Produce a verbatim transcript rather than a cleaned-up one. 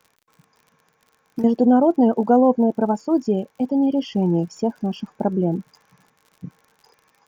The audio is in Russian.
Международное уголовное правосудие — это не решение всех наших проблем.